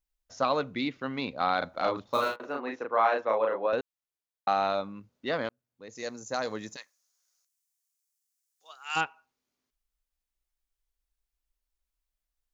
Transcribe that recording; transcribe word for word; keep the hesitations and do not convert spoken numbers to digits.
solid B from me. Uh, I was pleasantly surprised by what it was. Um, yeah, man. Lacey Evans Italia, what did you think? Well, I,